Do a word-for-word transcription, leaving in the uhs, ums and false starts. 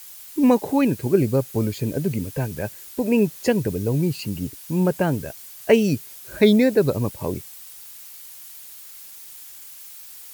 ꯃꯈꯣꯏꯅ ꯊꯣꯛꯍꯜꯂꯤꯕ ꯄꯣꯂꯨꯁꯟ ꯑꯗꯨꯒꯤ ꯃꯇꯥꯡꯗ ꯄꯨꯛꯅꯤꯡ ꯆꯪꯗꯕ ꯂꯧꯃꯤꯁꯤꯡꯒꯤ ꯃꯇꯥꯡꯗ ꯑꯩ ꯍꯩꯅꯗꯕ ꯑꯃ ꯐꯥꯎꯏ꯫